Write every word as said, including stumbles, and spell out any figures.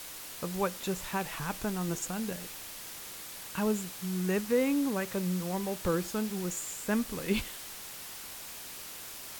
of what just had happened on the Sunday. I was living like a normal person who was simply